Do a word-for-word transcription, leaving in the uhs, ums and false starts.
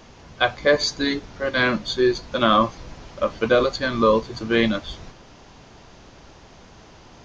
Aceste pronounces an oath of fidelity and loyalty to Venus.